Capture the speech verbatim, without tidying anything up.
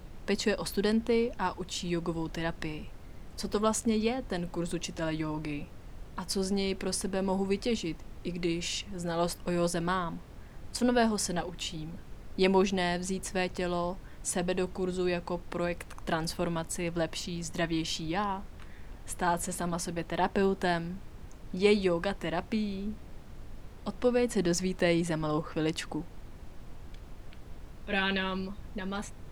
Pečuje o studenty a učí jogovou terapii. Co to vlastně je ten kurz učitele jógy? A co z něj pro sebe mohu vytěžit, i když znalost o józe mám? Co nového se naučím? Je možné vzít své tělo, sebe do kurzu jako projekt k transformaci v lepší, zdravější já? Stát se sama sobě terapeutem? Je jóga terapií? Odpověď se dozvíte jí za malou chviličku. Pránam, namast.